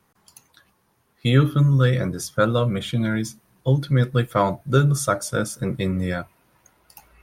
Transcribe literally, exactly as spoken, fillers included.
Hugh Findlay and his fellow missionaries ultimately found little success in India.